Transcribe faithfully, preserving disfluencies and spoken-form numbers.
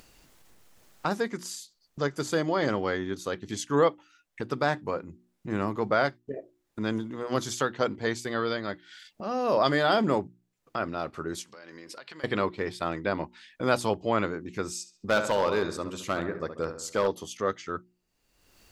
I think it's like the same way in a way. It's like if you screw up, hit the back button, you know, go back. Yeah. And then once you start cutting, pasting everything, like, oh, I mean, I'm no, I'm not a producer by any means. I can make an okay sounding demo. And that's the whole point of it, because that's all it is. I'm just trying to get like the skeletal structure.